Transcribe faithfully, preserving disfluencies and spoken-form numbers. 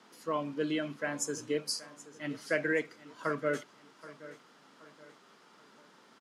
from William Francis Gibbs and Frederick Herbert.